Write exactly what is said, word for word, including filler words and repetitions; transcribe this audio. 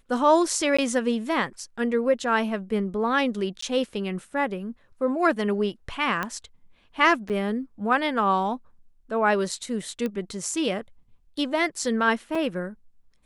The whole series of events under which I have been blindly chafing and fretting for more than a week past have been, one and all, though I was too stupid to see it, events in my favor.